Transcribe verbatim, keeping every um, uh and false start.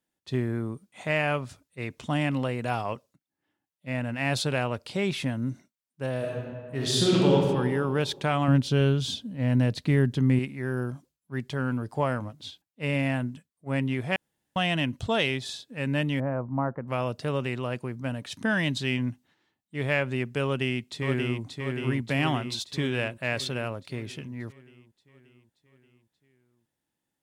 to have a plan laid out and an asset allocation that is suitable for your risk tolerances and that's geared to meet your return requirements. And when you have a plan in place and then you have market volatility like we've been experiencing, you have the ability to, to rebalance to that asset allocation. You're